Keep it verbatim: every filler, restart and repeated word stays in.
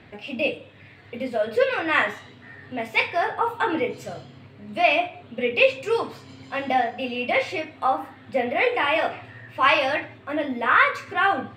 Baisakhi Day. It is also known as Massacre of Amritsar, where British troops under the leadership of General Dyer fired on a large crowd